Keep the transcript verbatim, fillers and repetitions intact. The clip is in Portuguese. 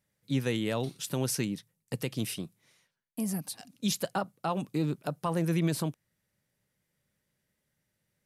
e da I E L estão a sair, até que enfim. Exato. Isto, há, há, há, para além da dimensão